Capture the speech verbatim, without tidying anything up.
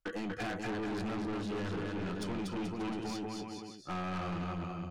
impactful with his numbers. He had twenty-three points. Um,